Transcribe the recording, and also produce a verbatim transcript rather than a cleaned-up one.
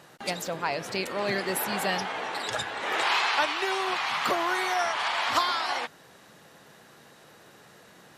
against Ohio State earlier this season. A new career